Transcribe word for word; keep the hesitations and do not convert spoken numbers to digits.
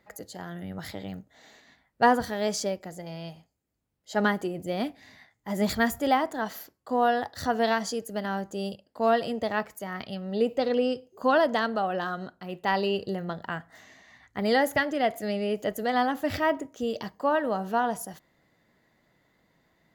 האינטראקציות שלנו עם אחרים. ואז אחרי שכזה שמעתי את זה, אז נכנסתי לאטרף. כל חברה שהצבנה אותי, כל אינטראקציה עם ליטרלי כל אדם בעולם הייתה לי למראה. אני לא הסכמתי לעצמי להתעצבן על אף אחד, כי הכל הוא עבר לשפה.